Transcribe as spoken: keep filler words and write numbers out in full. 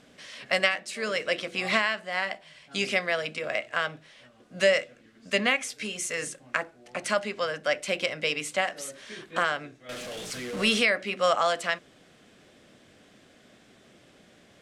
And that truly, like, if you have that, you can really do it. Um, the the next piece is, I, I tell people to, like, take it in baby steps. Um, we hear people all the time,